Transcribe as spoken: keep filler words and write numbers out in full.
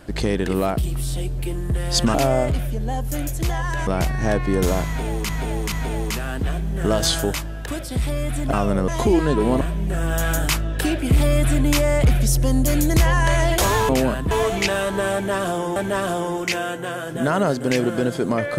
Educated a lot. Smile a lot. Happy a lot. Lustful. All in a cool nigga. One. Keep your hands in the air if you're spending the night. Nana has been able to benefit my career.